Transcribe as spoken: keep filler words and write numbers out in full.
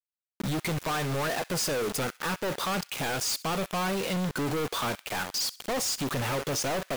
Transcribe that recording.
You can find more episodes on Apple Podcasts, Spotify, and Google Podcasts. Plus, you can help us out by